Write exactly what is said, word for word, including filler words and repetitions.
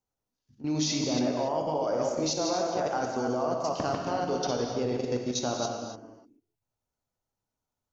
نوشیدن آب باعث می شود که عضلات کمتر دچار گرفتگی شوند.